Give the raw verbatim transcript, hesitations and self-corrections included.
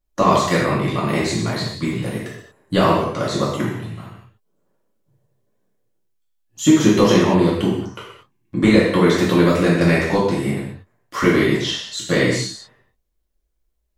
Taas kerran illan ensimmäiset pillerit ja aloittaisivat juhlinnan. Syksy tosin on jo tullut. Biletturistit olivat lentäneet kotiin. Privilege, space.